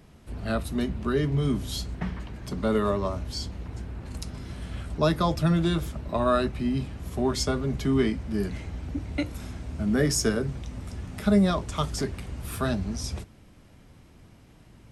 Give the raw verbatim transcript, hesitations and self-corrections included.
have to make brave moves to better our lives. Like Alternative R I P four seven two eight did. And they said, cutting out toxic friends